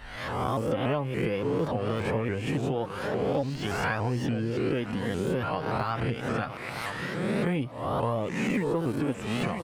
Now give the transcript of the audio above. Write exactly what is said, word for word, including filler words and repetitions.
怎么样给不同的球员去做攻击才会是对敌人最好的搭配这样。所以呃，运动的这个主角